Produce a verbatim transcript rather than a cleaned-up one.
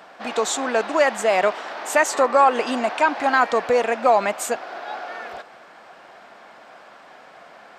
Sul due a zero, sesto gol in campionato per Gomez.